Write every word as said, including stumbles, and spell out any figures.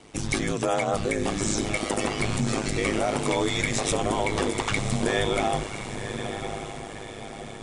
Ciudades, el arco iris sonoro de la